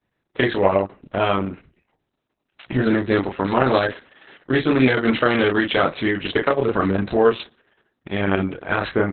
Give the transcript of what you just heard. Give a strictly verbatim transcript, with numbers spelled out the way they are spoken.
takes a while. Um, here's an example from my life. Recently I've been trying to reach out to just a couple different mentors and ask them